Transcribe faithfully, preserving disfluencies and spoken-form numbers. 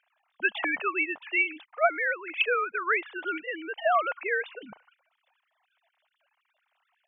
The two deleted scenes primarily show the racism in the town of Garrison.